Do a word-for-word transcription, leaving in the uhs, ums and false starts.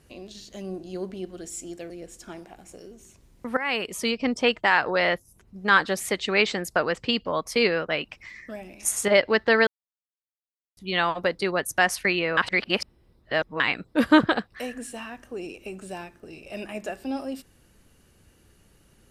and you'll be able to see the as time passes. Right. So you can take that with not just situations, but with people too. Like, right. sit with the, you know, but do what's best for you after you get the time. Exactly. Exactly. And I definitely